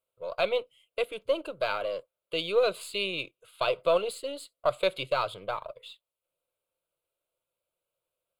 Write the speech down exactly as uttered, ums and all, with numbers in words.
Well, I mean, if you think about it, the U F C fight bonuses are fifty thousand dollars.